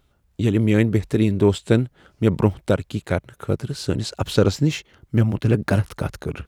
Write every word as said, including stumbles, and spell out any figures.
ییٚلہ میٲنۍ بہترین دوستن مےٚ برٛونٛہہ ترقی کرنہٕ خٲطرٕ سٲنس افسرس نش مےٚ متعلق غلط کتھ کٔر۔